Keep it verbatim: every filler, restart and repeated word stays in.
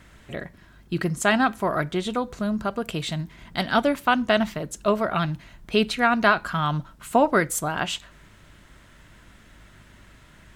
You can sign up for our digital plume publication and other fun benefits over on patreon.com forward slash